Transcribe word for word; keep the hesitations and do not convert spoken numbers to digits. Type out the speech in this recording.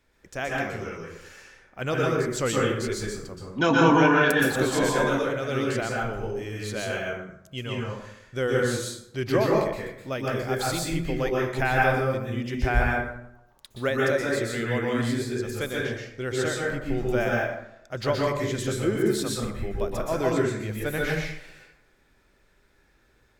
spectacularly. Another, another sorry, sorry, you say something. No, go right ahead. Another, another example is, um, you know, you know there's the drop, the drop kick. kick. Like, like I've, I've seen, seen people like Okada in New Japan, Red Titus, and Ray uses it as a finish. There are certain people that a drop kick is just a move to some people, but to others it can be a finish.